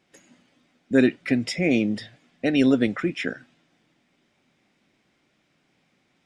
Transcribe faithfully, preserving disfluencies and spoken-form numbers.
That it contained any living creature.